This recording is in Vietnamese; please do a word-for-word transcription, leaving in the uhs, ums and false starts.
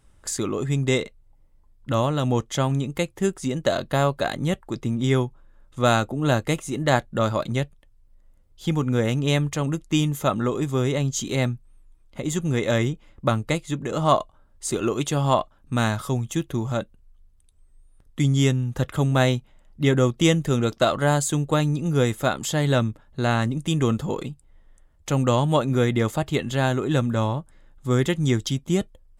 sửa lỗi huynh đệ. Đó là một trong những cách thức diễn tả cao cả nhất của tình yêu và cũng là cách diễn đạt đòi hỏi nhất. Khi một người anh em trong đức tin phạm lỗi với anh chị em, hãy giúp người ấy bằng cách giúp đỡ họ, sửa lỗi cho họ mà không chút thù hận. Tuy nhiên, thật không may, điều đầu tiên thường được tạo ra xung quanh những người phạm sai lầm là những tin đồn thổi. Trong đó mọi người đều phát hiện ra lỗi lầm đó với rất nhiều chi tiết